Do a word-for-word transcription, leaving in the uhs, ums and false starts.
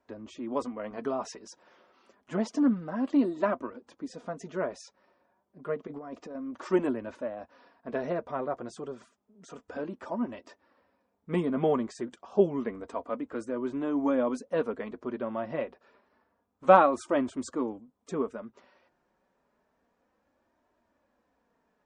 and she wasn't wearing her glasses, dressed in a madly elaborate piece of fancy dress, a great big white um, crinoline affair, and her hair piled up in a sort of sort of pearly coronet. Me in a morning suit holding the topper because there was no way I was ever going to put it on my head. Val's friends from school, two of them,